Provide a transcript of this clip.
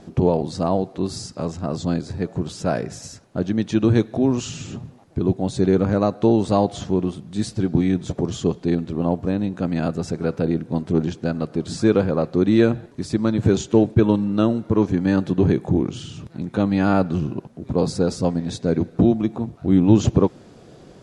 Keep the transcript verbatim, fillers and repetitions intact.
aos autos as razões recursais. Admitido o recurso pelo conselheiro relator, os autos foram distribuídos por sorteio no Tribunal Pleno e encaminhados à Secretaria de Controle Externo da Terceira Relatoria, que se manifestou pelo não provimento do recurso. Encaminhado o processo ao Ministério Público, o ilustre